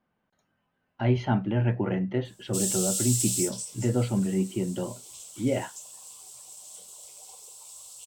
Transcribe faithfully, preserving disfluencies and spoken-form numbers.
Hay samples recurrentes, sobre todo al principio, de dos hombres diciendo "Yeah".